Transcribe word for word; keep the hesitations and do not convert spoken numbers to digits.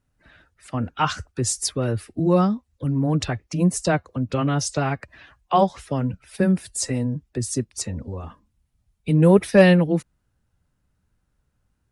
von acht bis zwölf Uhr und Montag, Dienstag und Donnerstag auch von fünfzehn bis siebzehn Uhr. In Notfällen ruft